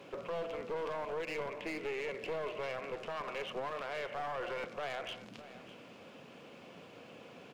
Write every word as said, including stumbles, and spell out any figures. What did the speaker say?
The president goes on radio and T V and tells them, the communists, one and a half hours in advance,